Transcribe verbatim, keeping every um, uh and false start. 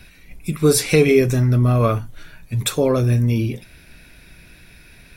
It was heavier than the mower and taller than the